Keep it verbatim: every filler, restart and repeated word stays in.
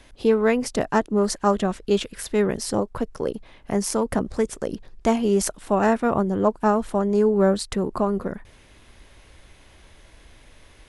He wrings the utmost out of each experience so quickly and so completely that he is forever on the lookout for new worlds to conquer.